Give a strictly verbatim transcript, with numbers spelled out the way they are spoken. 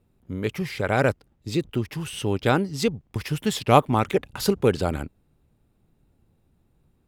مےٚ چھ شرارت ز تہۍ چھو سوچان ز بہٕ چھس نہٕ سٹاک مارکیٹ اصل پٲٹھۍ زانان۔